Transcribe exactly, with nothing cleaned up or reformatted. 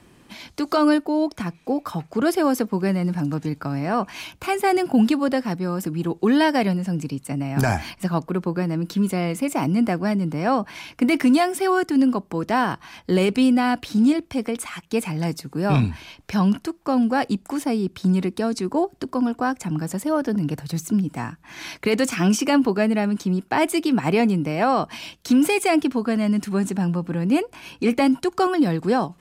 뚜껑을 꼭 닫고 거꾸로 세워서 보관하는 방법일 거예요. 탄산은 공기보다 가벼워서 위로 올라가려는 성질이 있잖아요. 네. 그래서 거꾸로 보관하면 김이 잘 새지 않는다고 하는데요. 근데 그냥 세워두는 것보다 랩이나 비닐팩을 작게 잘라주고요. 음. 병뚜껑과 입구 사이에 비닐을 껴주고 뚜껑을 꽉 잠가서 세워두는 게 더 좋습니다. 그래도 장시간 보관을 하면 김이 빠지기 마련인데요. 김 새지 않게 보관하는 두 번째 방법으로는 일단 뚜껑을 열고요.